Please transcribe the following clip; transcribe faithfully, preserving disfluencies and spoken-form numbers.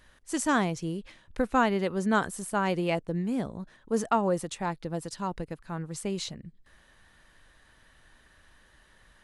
Society, provided it was not society at the mill, was always attractive as a topic of conversation.